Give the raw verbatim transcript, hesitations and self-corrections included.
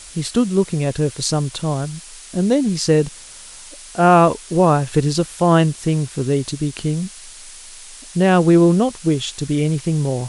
He stood looking at her for some time, and then he said, "Ah, wife, it is a fine thing for thee to be king. Now we will not wish to be anything more."